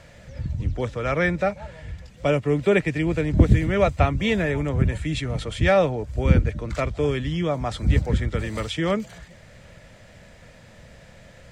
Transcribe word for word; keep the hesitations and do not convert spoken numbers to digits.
impuesto a la renta. Para los productores que tributan impuesto de IMEVA también hay algunos beneficios asociados, pueden descontar todo el I V A más un diez por ciento de la inversión.